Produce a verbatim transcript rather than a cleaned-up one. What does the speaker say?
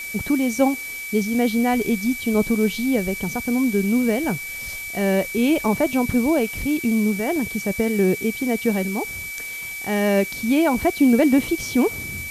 Donc, tous les ans, les Imaginales éditent une anthologie avec un certain nombre de nouvelles. Euh, et en fait, Jean Pruvot a écrit une nouvelle qui s'appelle euh, « Et puis naturellement », euh, qui est en fait une nouvelle de fiction,